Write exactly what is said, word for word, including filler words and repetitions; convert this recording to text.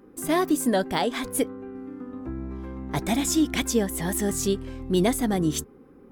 サービスの開発、新しい価値を創造し、皆様に